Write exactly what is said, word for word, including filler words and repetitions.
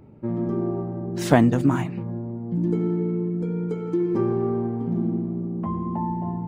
Friend of mine.